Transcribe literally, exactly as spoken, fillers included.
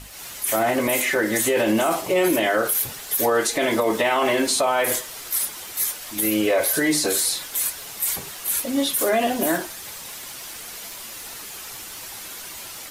Trying to make sure you get enough in there where it's going to go down inside the uh, creases. And just bring it in there.